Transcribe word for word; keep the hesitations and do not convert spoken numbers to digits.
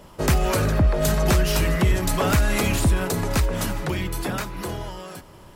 Больше не боишься быть одной.